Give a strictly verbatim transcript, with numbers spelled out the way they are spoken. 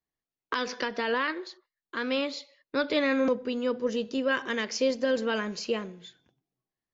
Els catalans, a més, no tenen una opinió positiva en excés dels valencians.